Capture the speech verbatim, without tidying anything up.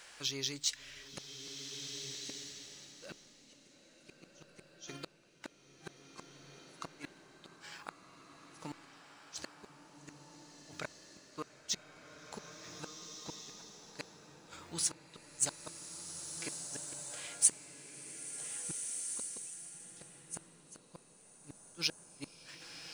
Žižiť